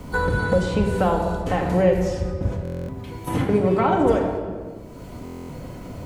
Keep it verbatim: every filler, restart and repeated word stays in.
but she felt at risk. I mean, regardless of what